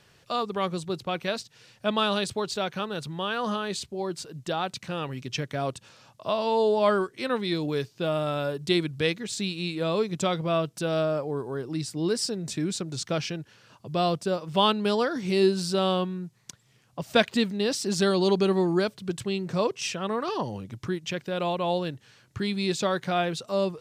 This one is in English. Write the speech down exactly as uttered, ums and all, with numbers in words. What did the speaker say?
of the Broncos Blitz podcast at mile high sports dot com. That's mile high sports dot com, where you can check out oh our interview with uh, David Baker, C E O. You can talk about, uh, or, or at least listen to some discussion about uh, Von Miller, his um, effectiveness. Is there a little bit of a rift between coach? I don't know. You can pre- check that out all in previous archives of